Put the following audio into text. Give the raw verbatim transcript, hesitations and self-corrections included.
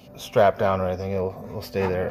strap down or anything, it'll, it'll stay there.